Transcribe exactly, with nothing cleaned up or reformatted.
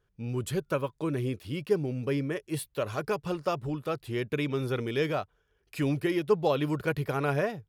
مجھے توقع نہیں تھی کہ ممبئی میں اس طرح کا پھلتا پھولتا تھیٹری منظر ملے گا کیونکہ یہ تو بالی ووڈ کا ٹھکانہ ہے۔